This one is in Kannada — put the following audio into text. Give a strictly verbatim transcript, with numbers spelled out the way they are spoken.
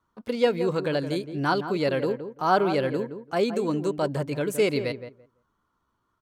ಜನಪ್ರಿಯ ವ್ಯೂಹಗಳಲ್ಲಿ ನಾಲ್ಕು ಎರಡು, ಆರು ಎರಡು, ಐದು ಒಂದು ಪದ್ಧತಿಗಳು ಸೇರಿವೆ.